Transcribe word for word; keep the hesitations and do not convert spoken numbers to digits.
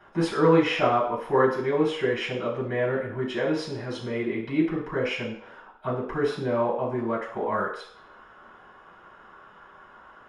This early shop affords an illustration of the manner in which Edison has made a deep impression on the personnel of the electrical arts.